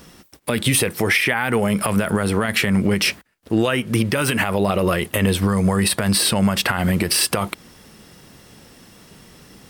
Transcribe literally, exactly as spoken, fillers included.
like you said, foreshadowing of that resurrection, which light, he doesn't have a lot of light in his room where he spends so much time and gets stuck